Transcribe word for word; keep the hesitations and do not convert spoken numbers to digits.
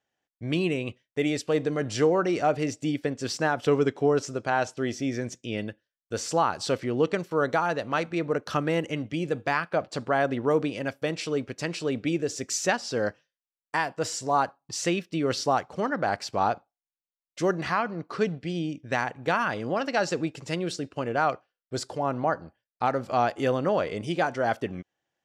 meaning that he has played the majority of his defensive snaps over the course of the past three seasons in the slot. So if you're looking for a guy that might be able to come in and be the backup to Bradley Roby and eventually potentially be the successor at the slot safety or slot cornerback spot, Jordan Howden could be that guy. And one of the guys that we continuously pointed out was Quan Martin out of uh, Illinois, and he got drafted